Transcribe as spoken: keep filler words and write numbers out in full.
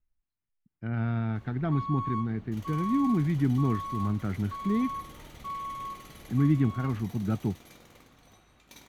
Когда мы смотрим на это интервью, мы видим множество монтажных склеек, и мы видим хорошую подготовку.